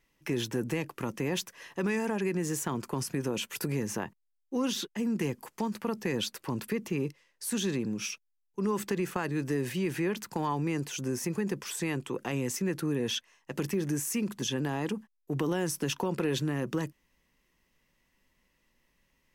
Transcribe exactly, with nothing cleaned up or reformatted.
da D E C Proteste, a maior organização de consumidores portuguesa. Hoje, em deco ponto proteste ponto pt, sugerimos o novo tarifário da Via Verde com aumentos de cinquenta por cento em assinaturas a partir de cinco de janeiro, o balanço das compras na Black